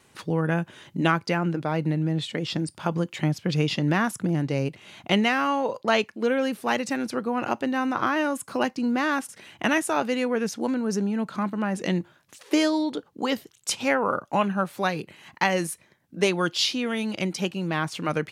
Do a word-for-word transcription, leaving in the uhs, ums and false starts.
Florida knocked down the Biden administration's public transportation mask mandate. And now, like, literally flight attendants were going up and down the aisles collecting masks. And I saw a video where this woman was immunocompromised and filled with terror on her flight as they were cheering and taking masks from other